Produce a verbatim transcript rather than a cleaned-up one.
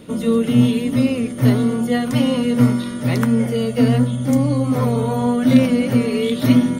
जुळीवे कंजमेरुम कंजगपूमोळे